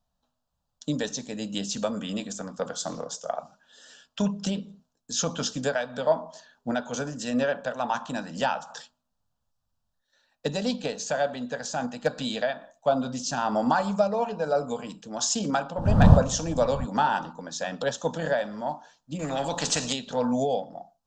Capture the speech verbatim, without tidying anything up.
invece che dei dieci bambini che stanno attraversando la strada. Tutti sottoscriverebbero una cosa del genere per la macchina degli altri. Ed è lì che sarebbe interessante capire quando diciamo ma i valori dell'algoritmo, sì, ma il problema è quali sono i valori umani, come sempre, e scopriremmo di nuovo che c'è dietro l'uomo